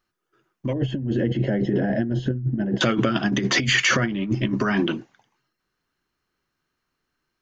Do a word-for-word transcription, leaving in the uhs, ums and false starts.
Morrison was educated at Emerson, Manitoba and did teacher training in Brandon.